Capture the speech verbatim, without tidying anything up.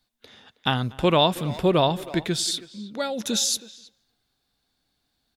and put off and put off because, well, to